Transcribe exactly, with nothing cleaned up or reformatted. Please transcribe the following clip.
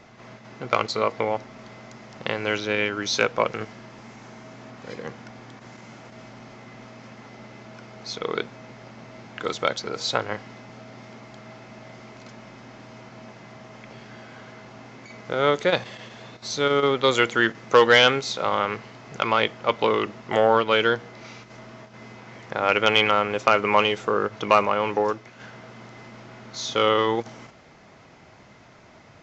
It bounces off the wall. And there's a reset button right here. So it goes back to the center. Okay, so those are three programs. Um, I might upload more later, uh, depending on if I have the money for to buy my own board. So